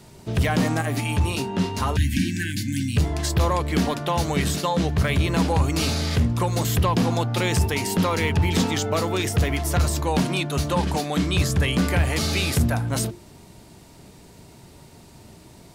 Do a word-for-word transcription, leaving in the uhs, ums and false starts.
Я не на війні, але війна в мені. Сто років по тому і знову країна в огні. Кому сто, кому триста, історія більш ніж барвиста. Від царського гніту до комуніста і кагебіста.